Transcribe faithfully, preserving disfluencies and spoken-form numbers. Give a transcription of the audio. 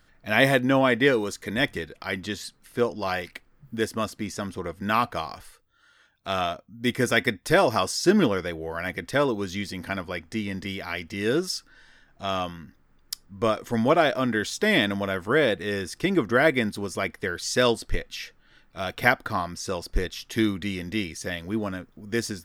And I had no idea it was connected. I just felt like this must be some sort of knockoff. Uh, because I could tell how similar they were, and I could tell it was using kind of like D and D ideas. Um, but from what I understand and what I've read is King of Dragons was like their sales pitch, uh, Capcom sales pitch to D and D, saying we want to. This is